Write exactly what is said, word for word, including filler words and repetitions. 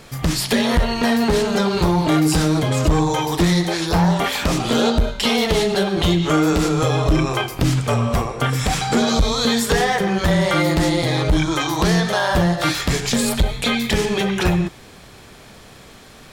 Standing in the moments unfolded light, I'm looking in the mirror. uh, Who is that man and who am I? You're just speaking to me clear.